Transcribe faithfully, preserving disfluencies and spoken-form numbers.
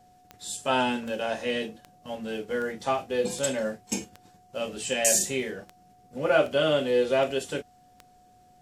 spine that I had on the very top dead center of the shaft here. And what I've done is I've just took